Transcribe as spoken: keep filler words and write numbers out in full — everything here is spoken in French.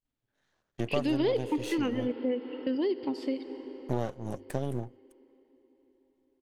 J'ai Tu pas vraiment devrais y penser, réfléchi, la ouais. vérité. Tu devrais y penser. Ouais, ouais, carrément.